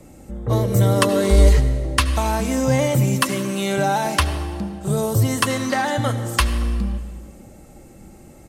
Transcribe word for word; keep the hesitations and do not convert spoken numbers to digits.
Oh no, yeah. Buy you anything you like. Roses and diamonds.